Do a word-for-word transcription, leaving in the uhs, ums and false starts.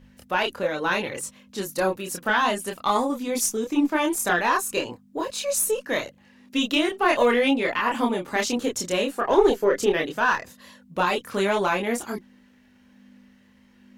Fight clear aligners. Just don't be surprised if all of your sleuthing friends start asking, what's your secret? Begin by ordering your at-home impression kit today for only fourteen ninety-five. Bite clear aligners are